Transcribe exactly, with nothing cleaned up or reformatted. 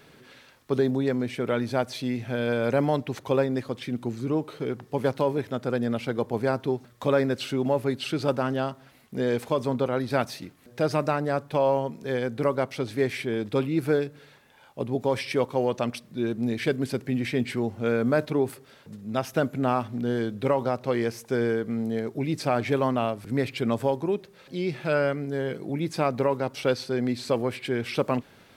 Podejmujemy się realizacji remontów kolejnych odcinków dróg powiatowych na terenie naszego powiatu. Kolejne trzy umowy i trzy zadania wchodzą do realizacji. Te zadania to droga przez wieś Doliwy o długości około tam siedemset pięćdziesiąt metrów. Następna droga to jest ulica Zielona w mieście Nowogród i ulica droga przez miejscowość Szczepan.